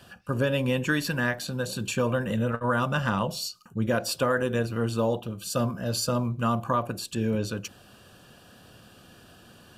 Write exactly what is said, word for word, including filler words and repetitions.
preventing injuries and accidents to children in and around the house. We got started as a result of some, as some nonprofits do, as a